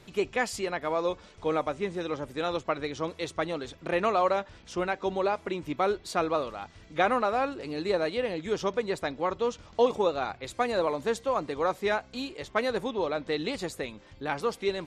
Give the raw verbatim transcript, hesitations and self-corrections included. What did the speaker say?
y que casi han acabado con la paciencia de los aficionados, parece que son españoles. Renault ahora suena como la principal salvadora. Ganó Nadal en el día de ayer en el U S Open, ya está en cuartos. Hoy juega España de baloncesto ante Croacia y España de fútbol ante Liechtenstein. Las dos tienen